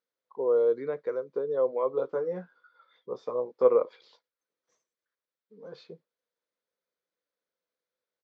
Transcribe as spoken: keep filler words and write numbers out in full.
ولينا كلام تاني أو مقابلة تانية، بس أنا مضطر أقفل. ماشي.